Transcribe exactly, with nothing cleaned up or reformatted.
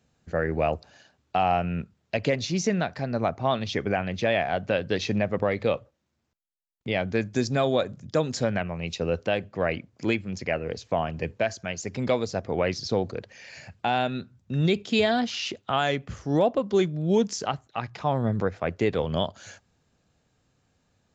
very well. Um, again, she's in that kind of like partnership with Anna Jay that, that should never break up. Yeah, there, there's no don't turn them on each other. They're great. Leave them together. It's fine. They're best mates. They can go their separate ways. It's all good. Um, Nikki Ash, I probably would. I, I can't remember if I did or not.